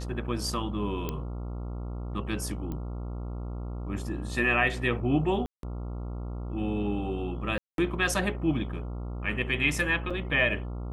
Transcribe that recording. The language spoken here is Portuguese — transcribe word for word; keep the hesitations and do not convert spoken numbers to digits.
da deposição do, do Pedro segundo. Os generais derrubam o Brasil e começa a República. A independência é na época do Império.